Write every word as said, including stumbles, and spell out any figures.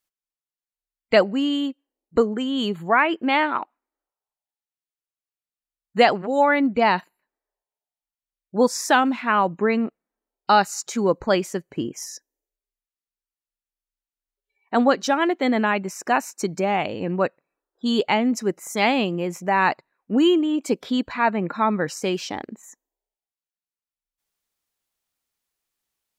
that we believe right now that war and death will somehow bring us to a place of peace. And what Jonathan and I discussed today, and what he ends with saying, is that we need to keep having conversations.